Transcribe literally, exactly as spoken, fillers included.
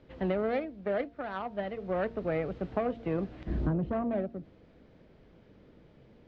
And they were very, very proud that it worked the way it was supposed to. I'm Michelle Meredith for